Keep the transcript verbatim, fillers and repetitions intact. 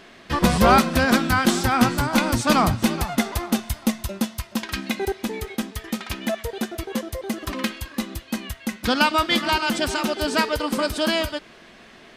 joacă nașa, nașa. De la mămica la ce s-a botezat pentru frățărie.